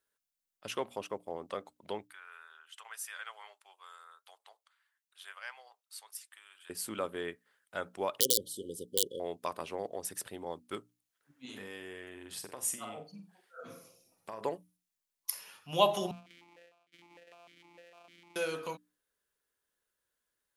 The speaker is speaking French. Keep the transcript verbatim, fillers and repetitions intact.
Ah, je comprends, je comprends. Donc donc, heu, je te remercie énormément pour, heu, ton temps. J'ai vraiment senti que j'ai soulevé un poids énorme sur mes épaules en partageant, en s'exprimant un peu Oui. et je sais pas si pardon? Moi, pour heu, comme